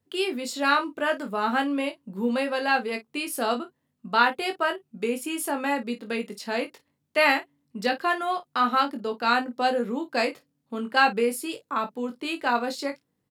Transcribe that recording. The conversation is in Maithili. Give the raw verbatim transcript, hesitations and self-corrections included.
की विश्रामप्रद वाहनमे घुमय वला व्यक्तिसभ बाटे पर बेसी समय बितबैत छथि तेँ जखन ओ अहाँक दोकान पर रुकथि हुनका बेसी आपूर्तिक आवश्यकता